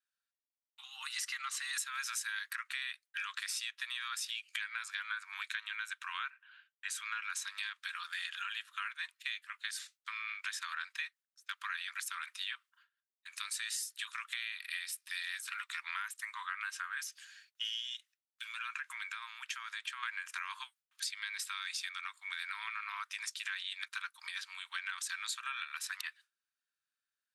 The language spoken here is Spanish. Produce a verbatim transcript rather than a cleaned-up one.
Uy, es que no sé, ¿sabes? O sea, creo que lo que sí he tenido así ganas, ganas muy cañonas de probar es una lasaña, pero del Olive Garden, que creo que es un restaurante, está por ahí un restaurantillo. Entonces, yo creo que este es de lo que más tengo ganas, ¿sabes? Y pues, me lo han recomendado mucho. De hecho, en el trabajo pues, sí me han estado diciendo, ¿no? Como de, no, no, no, tienes que ir ahí, neta, la comida es muy buena. O sea, no solo la lasaña.